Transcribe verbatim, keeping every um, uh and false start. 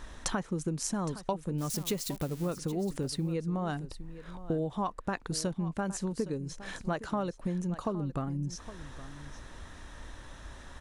Titles themselves often are suggested by the works of authors whom we admired, or hark back to certain fanciful figures, like harlequins and columbines.